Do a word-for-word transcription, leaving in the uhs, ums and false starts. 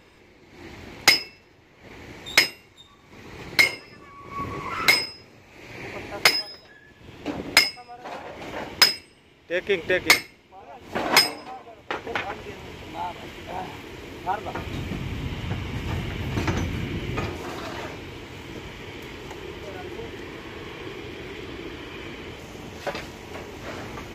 taking taking